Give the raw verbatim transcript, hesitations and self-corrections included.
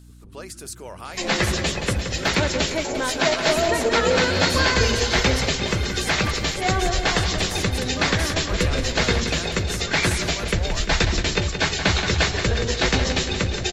The place to score high.